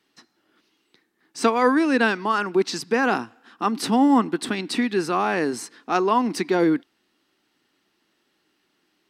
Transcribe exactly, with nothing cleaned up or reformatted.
So I really don't mind which is better. I'm torn between two desires. I long to go